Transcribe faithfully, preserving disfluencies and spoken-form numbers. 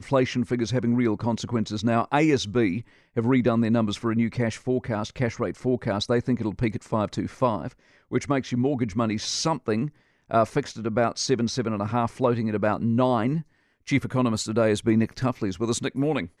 inflation figures having real consequences now. A S B have redone their numbers for a new cash forecast, cash rate forecast. They think it'll peak at five point two five, which makes your mortgage money something, uh, fixed at about seven, seven and a half, floating at about nine. Chief economist today has been Nick Tuffley. With us. Nick, morning.